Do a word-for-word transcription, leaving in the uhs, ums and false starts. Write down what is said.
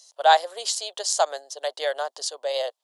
But I have received a summons, and I dare not disobey it.